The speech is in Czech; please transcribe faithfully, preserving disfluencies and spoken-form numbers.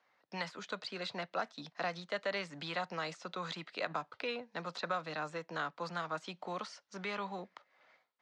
Dnes už to příliš neplatí. Radíte tedy sbírat na jistotu hříbky a babky, nebo třeba vyrazit na poznávací kurz sběru hub?